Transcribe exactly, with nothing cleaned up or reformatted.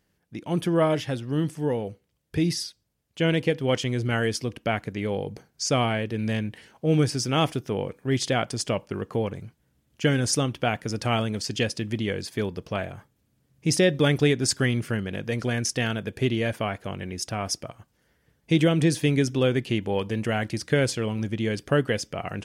The entourage has room for all. Peace. Jonah kept watching as Marius looked back at the orb, sighed, and then, almost as an afterthought, reached out to stop the recording. Jonah slumped back as a tiling of suggested videos filled the player. He stared blankly at the screen for a minute, then glanced down at the P D F icon in his taskbar. He drummed his fingers below the keyboard, then dragged his cursor along the video's progress bar